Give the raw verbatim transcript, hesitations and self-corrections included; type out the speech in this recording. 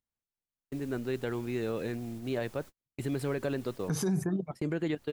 intentando editar un video en mi iPad y se me sobrecalentó todo. ¿Es en serio? Siempre que yo estoy